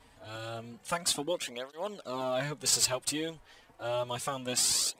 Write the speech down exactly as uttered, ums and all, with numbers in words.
Um, thanks for watching, everyone. Uh, I hope this has helped you. Um, I found this